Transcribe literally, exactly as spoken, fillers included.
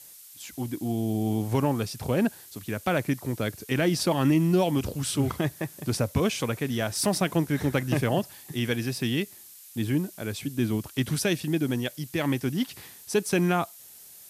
Au, au volant de la Citroën, sauf qu'il n'a pas la clé de contact. Et là, il sort un énorme trousseau de sa poche sur laquelle il y a cent cinquante clés de contact différentes et il va les essayer les unes à la suite des autres. Et tout ça est filmé de manière hyper méthodique. Cette scène-là,